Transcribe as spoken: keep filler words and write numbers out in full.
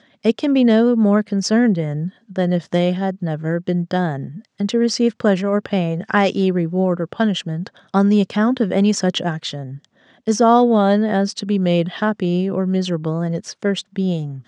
It can be no more concerned in than if they had never been done, and to receive pleasure or pain, that is reward or punishment, on the account of any such action, is all one as to be made happy or miserable in its first being.